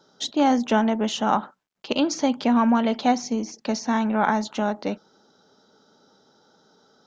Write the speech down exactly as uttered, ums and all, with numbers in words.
داشتی از جانب شاه که این سکهها مال کسی است که سنگ را از جاده